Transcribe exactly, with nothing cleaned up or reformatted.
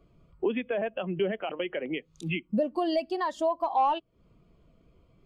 उसी तहत हम जो है कार्रवाई करेंगे। जी बिल्कुल, लेकिन अशोक ऑल